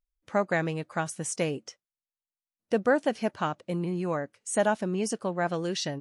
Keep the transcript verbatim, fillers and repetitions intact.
programming across the state. The birth of hip-hop in New York set off a musical revolution